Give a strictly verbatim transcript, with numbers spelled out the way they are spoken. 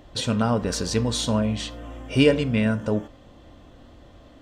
racional dessas emoções realimenta o